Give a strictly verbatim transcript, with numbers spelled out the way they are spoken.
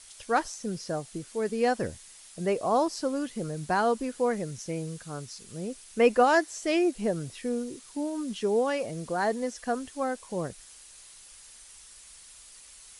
thrusts himself before the other, and they all salute him and bow before him, saying constantly, "May God save him through whom joy and gladness come to our court."